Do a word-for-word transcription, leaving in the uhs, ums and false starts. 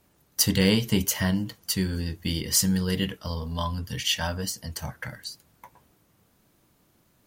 Today they tend to be assimilated among the Chavas and Tatars.